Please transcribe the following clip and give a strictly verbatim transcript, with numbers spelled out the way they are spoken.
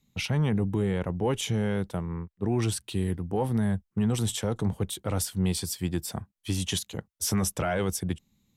Отношения любые, рабочие, там, дружеские, любовные. Мне нужно с человеком хоть раз в месяц видеться физически, сонастраиваться или